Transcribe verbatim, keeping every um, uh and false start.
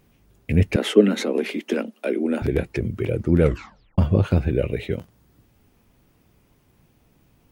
En esta zona se registran algunas de las temperaturas más bajas de la región.